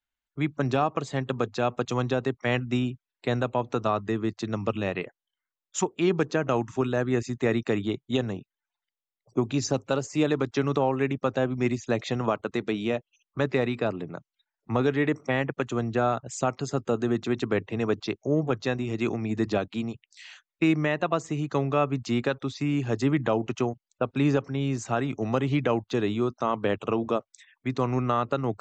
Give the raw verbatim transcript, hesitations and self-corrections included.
ਵੀ ਪੰਜਾਹ ਪ੍ਰਸੈਂਟ ਬੱਚਾ ਪਚਵੰਜਾ ਤੇ ਪੈਂਹਠ ਦੀ ਕਹਿੰਦਾ ਭਾਵ ਤਾਦਾਦ ਦੇ ਵਿੱਚ ਨੰਬਰ ਲੈ ਰਿਹਾ। ਸੋ ਇਹ ਬੱਚਾ ਡਾਊਟਫੁੱਲ ਹੈ ਵੀ ਅਸੀਂ ਤਿਆਰੀ ਕਰੀਏ ਜਾਂ ਨਹੀਂ, ਕਿਉਂਕਿ ਸੱਤਰ ਅੱਸੀ ਵਾਲੇ ਬੱਚੇ ਨੂੰ ਤਾਂ ਆਲਰੇਡੀ ਪਤਾ ਵੀ ਮੇਰੀ ਸਿਲੈਕਸ਼ਨ ਵੱਟ ਤੇ ਪਈ ਹੈ, ਮੈਂ ਤਿਆਰੀ ਕਰ ਲੈਣਾ। ਮਗਰ ਜਿਹੜੇ ਪੈਂਹਠ ਪਚਵੰਜਾ ਸੱਠ ਸੱਤਰ ਦੇ ਵਿੱਚ ਵਿੱਚ ਬੈਠੇ ਨੇ ਬੱਚੇ, ਉਹ ਬੱਚਿਆਂ ਦੀ ਹਜੇ ਉਮੀਦ ਜਾਗੀ ਨਹੀਂ। ਤੇ ਮੈਂ ਤਾਂ ਬਸ ਇਹੀ ਕਹੂੰਗਾ ਵੀ ਜੇਕਰ ਤੁਸੀਂ ਹਜੇ ਵੀ ਡਾਊਟ 'ਚੋਂ ਤਾਂ ਪਲੀਜ਼ ਆਪਣੀ ਸਾਰੀ ਉਮਰ ਹੀ ਡਾਊਟ 'ਚ ਰਹੀਓ ਤਾਂ ਬੈਟਰ ਰਹੂਗਾ। ਵੀ ਤੁਹਾਨੂੰ ਨਾ ਤਾਂ ਨੌਕਰੀ